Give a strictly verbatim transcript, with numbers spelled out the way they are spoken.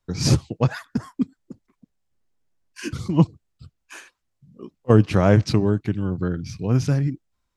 Or drive to work in reverse. What is that?